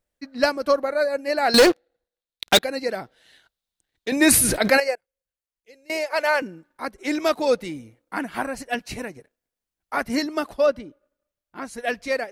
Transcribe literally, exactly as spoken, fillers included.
lama torbarra ne laalle akkana jedha. Innis akkana jedha. Inni anaan ati ilma kooti an har'a si dhalcheera jedha. Ati ilma kooti an si dhalcheera.